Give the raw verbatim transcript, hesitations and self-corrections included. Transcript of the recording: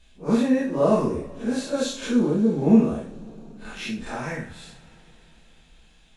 Wasn't it lovely, just us two in the moonlight, touching tires?